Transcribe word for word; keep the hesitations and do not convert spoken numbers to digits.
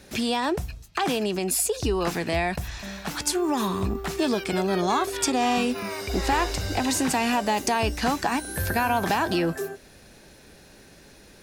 p m? I didn't even see you over there. What's wrong? You're looking a little off today. In fact, ever since I had that Diet Coke, I forgot all about you.